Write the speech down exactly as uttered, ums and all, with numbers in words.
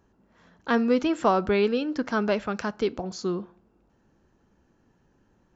I'm waiting For Braelyn to Come Back from Khatib Bongsu